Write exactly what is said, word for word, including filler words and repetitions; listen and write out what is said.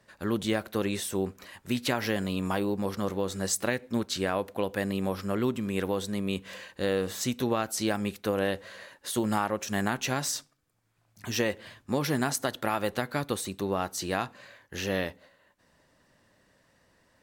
ľudia, ktorí sú vyťažení, majú možno rôzne stretnutia, obklopení možno ľuďmi, rôznymi e, situáciami, ktoré sú náročné na čas, že môže nastať práve takáto situácia, že